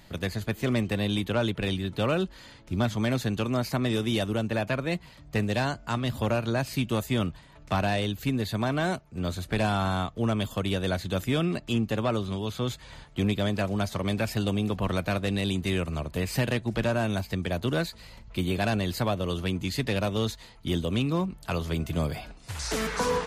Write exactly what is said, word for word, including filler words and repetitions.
fuertes, especialmente en el litoral y prelitoral, y más o menos en torno hasta mediodía. Durante la tarde tenderá a mejorar la situación. Para el fin de semana nos espera una mejoría de la situación, intervalos nubosos y únicamente algunas tormentas el domingo por la tarde en el interior norte. Se recuperarán las temperaturas, que llegarán el sábado a los veintisiete grados y el domingo a los veintinueve.